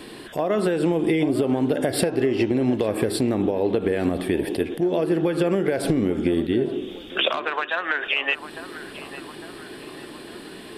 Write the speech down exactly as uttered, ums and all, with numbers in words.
Araz Əzimov eyni zamanda Əsəd rejiminin müdafiəsindən bağlı da bəyanat veribdir. Bu Azərbaycanın rəsmi mövqeyidir. Azərbaycanın mövqeyini